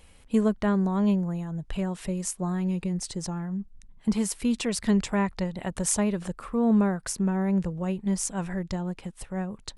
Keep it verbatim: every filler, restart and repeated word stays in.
He looked down longingly on the pale face lying against his arm, and his features contracted at the sight of the cruel marks marring the whiteness of her delicate throat.